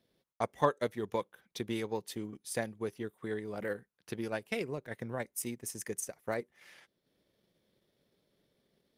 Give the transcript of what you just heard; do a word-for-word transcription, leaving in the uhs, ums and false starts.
a part of your book to be able to send with your query letter to be like, hey, look, I can write. See, this is good stuff, right?